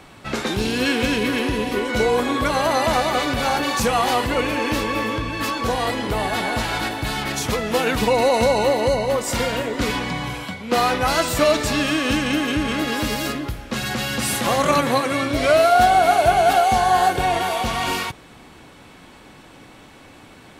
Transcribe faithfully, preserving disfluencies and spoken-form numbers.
이 못난 남자를 만나 정말 고생 많았었지. 사랑하는 내